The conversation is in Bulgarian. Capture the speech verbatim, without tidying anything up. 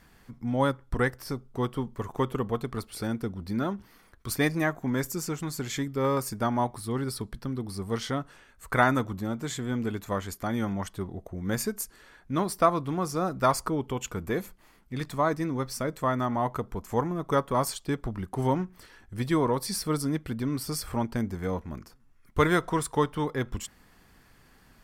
Моят проект, който, върху който работя през последната година, последните няколко месеца всъщност реших да си дам малко зор и да се опитам да го завърша в края на годината. Ще видим дали това ще стане, имам още около месец. Но става дума за daskalo точка dev. Или това е един уебсайт, това е една малка платформа, на която аз ще публикувам видеоуроци, свързани предимно с Frontend Development. Първият курс, който е почти